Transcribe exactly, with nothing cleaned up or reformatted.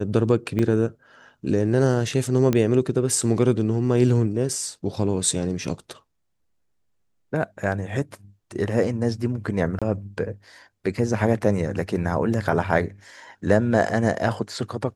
الضربة الكبيرة ده، لان انا شايف ان هما بيعملوا كده بس مجرد ان هما يلهوا الناس وخلاص، يعني مش اكتر. لا يعني حتة إلهاء الناس دي ممكن يعملوها ب... بكذا حاجة تانية، لكن هقول لك على حاجة. لما أنا آخد ثقتك